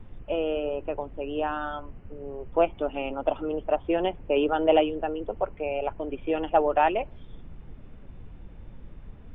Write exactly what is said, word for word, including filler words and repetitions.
eh, que conseguían um, puestos en otras administraciones se iban del ayuntamiento porque las condiciones laborales